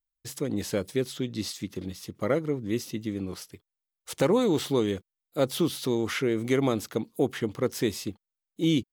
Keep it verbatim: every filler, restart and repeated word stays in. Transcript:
не соответствует действительности. Параграф двести девяностый. Второе условие, отсутствовавшее в германском общем процессе и